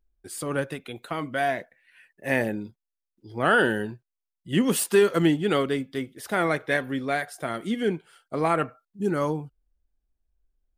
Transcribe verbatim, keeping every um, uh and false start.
so that they can come back and learn, you were still, I mean, you know, they, they, it's kind of like that relaxed time. Even a lot of, you know,